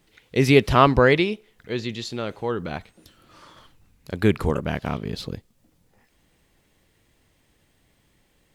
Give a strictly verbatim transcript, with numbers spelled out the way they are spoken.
Is he a Tom Brady, or is he just another quarterback? A good quarterback, obviously.